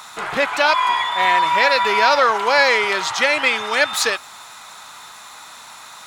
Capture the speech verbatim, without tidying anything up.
Picked up and headed the other way is Jamie Wimpsit.